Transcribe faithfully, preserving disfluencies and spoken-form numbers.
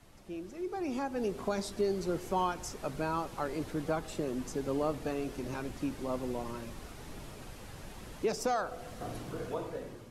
Does anybody have any questions or thoughts about our introduction to the Love Bank and how to keep love alive? Yes, sir. One thing.